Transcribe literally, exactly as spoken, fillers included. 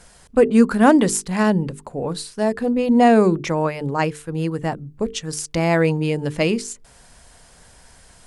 But you can understand, of course, there can be no joy in life for me with that butcher staring me in the face.